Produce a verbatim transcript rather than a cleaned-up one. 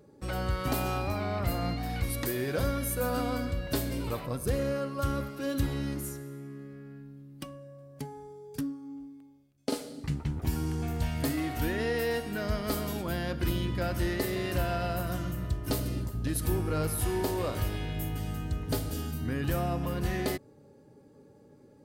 Na esperança pra fazê-la feliz. Viver não é brincadeira. Descubra a sua melhor maneira.